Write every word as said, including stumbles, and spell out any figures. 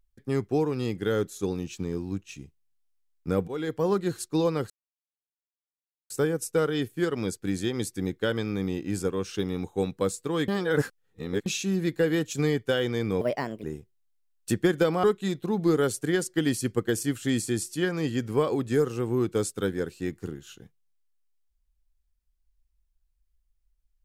В летнюю пору не играют солнечные лучи. На более пологих склонах стоят старые фермы с приземистыми каменными и заросшими мхом постройками, имеющие вековечные тайны Новой Англии. Теперь дома, широкие трубы растрескались, и покосившиеся стены едва удерживают островерхие крыши.